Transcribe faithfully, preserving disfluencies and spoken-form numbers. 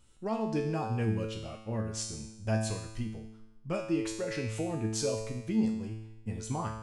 Ronald did not know much about artists and that sort of people, but the expression formed itself conveniently in his mind.